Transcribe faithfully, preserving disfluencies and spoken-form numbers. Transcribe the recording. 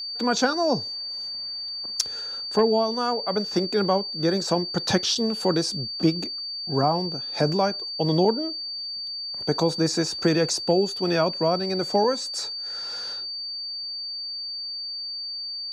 to my channel. For a while now I've been thinking about getting some protection for this big round headlight on the Norden, because this is pretty exposed when you're out riding in the forest.